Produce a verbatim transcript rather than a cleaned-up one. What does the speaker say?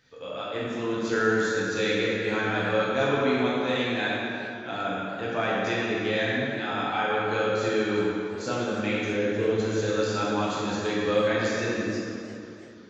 uh, influencers and say, "Get behind my hook." That would be one thing that, uh, if I did it again, uh, I would go to some of the major influencers, say, "Listen, I'm launching this big book." I just didn't